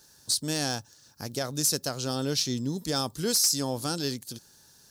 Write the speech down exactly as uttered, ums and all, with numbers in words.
On se met à, à garder cet argent-là chez nous. Puis en plus, si on vend de l'électricité,